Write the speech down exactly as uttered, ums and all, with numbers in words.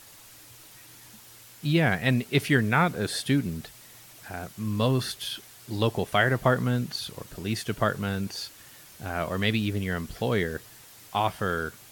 Yeah, and if you're not a student, uh, most local fire departments or police departments, uh, or maybe even your employer, offer